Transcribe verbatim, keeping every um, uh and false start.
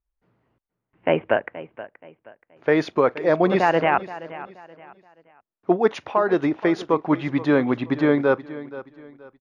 Facebook, Facebook, Facebook, Facebook. Facebook. And when you without a doubt, without a doubt, without a doubt, which part of the Facebook would you be doing? Would you be doing the